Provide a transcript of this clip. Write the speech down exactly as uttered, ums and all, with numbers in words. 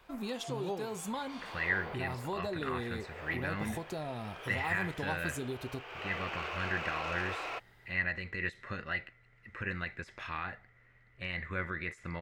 ויש לו יותר זמן לעבוד על אולי פחות הרעב המטורף הזה להיות יותר... give up one hundred dollars and I think they just put like put in like this pot and whoever gets the most